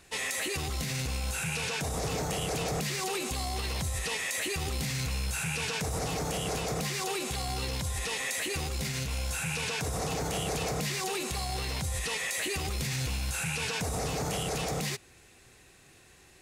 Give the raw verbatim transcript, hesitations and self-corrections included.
Here we Here we go. Here we Here we go. Here we Here we go. Here we